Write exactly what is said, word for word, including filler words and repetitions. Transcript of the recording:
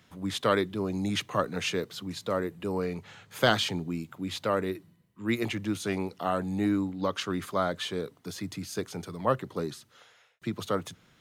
We started doing niche partnerships. We started doing Fashion Week. We started reintroducing our new luxury flagship, the C T six, into the marketplace. People started to